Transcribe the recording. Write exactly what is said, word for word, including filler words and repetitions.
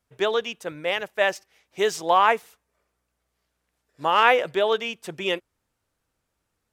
ability to manifest His life, my ability to be an